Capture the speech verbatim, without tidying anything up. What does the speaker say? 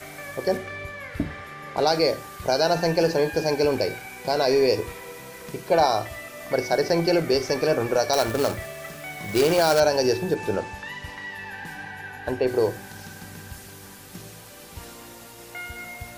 Okay. అలాగే ప్రధాన సంఖ్యలు సంయుక్త సంఖ్యలు ఉంటాయి, కానీ అవి వేరు. ఇక్కడ మరి సరి సంఖ్యలు బేస్ సంఖ్యలు రెండు రకాలు అంటున్నాం. దేని ఆధారంగా చేసుకుని చెప్తున్నాం అంటే ఇప్పుడు